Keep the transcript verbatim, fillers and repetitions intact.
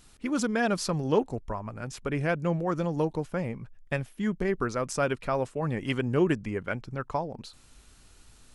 He was a man of some local prominence, but he had no more than a local fame, and few papers outside of California even noted the event in their columns.